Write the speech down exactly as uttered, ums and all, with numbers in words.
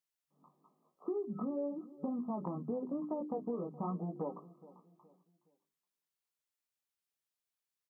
Three gray pentagon dey inside purple rectangle box.